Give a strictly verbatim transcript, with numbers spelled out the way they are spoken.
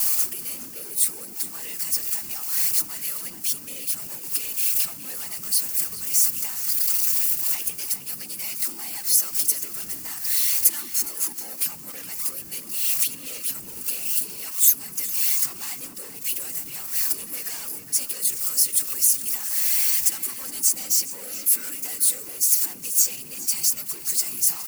우리는 매우 좋은 통화를 가져가며 통화 내용은 비밀 경호국의 경무에 관한 것이었다고 말했습니다. 바이든 대통령은 이날 통화에 앞서 기자들과 만나 트럼프 후보 경호를 맡고 있는 비밀 경호국의 인력 충원 등 더 많은 도움이 필요하다며 의회가 움직여줄 것을 촉구했습니다. 트럼프 후보는 지난 십오일 플로리다주 웨스트 밤비치에 있는 자신의 골프장에서